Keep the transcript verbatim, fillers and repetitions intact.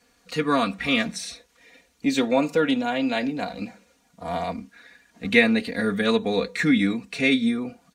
Tiburon pants. These are one thirty-nine ninety-nine. Um, again, they are available at Kuiu, K U